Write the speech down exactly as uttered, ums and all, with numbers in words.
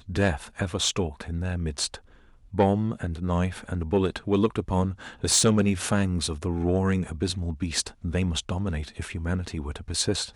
death ever stalked in their midst. Bomb and knife and bullet were looked upon as so many fangs of the roaring abysmal beast they must dominate if humanity were to persist.